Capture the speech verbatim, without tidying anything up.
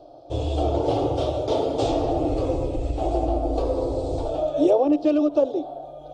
ఎవని తెలుగు తల్లి